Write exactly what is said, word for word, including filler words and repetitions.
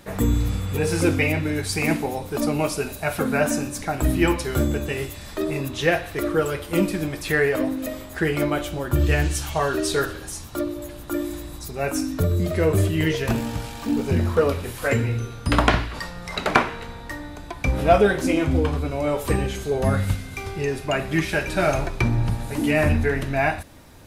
This is a bamboo sample that's almost an effervescence kind of feel to it, but they inject the acrylic into the material, creating a much more dense, hard surface. So that's eco-fusion with an acrylic impregnated. Another example of an oil finish floor is by Du Chateau. Again, very matte.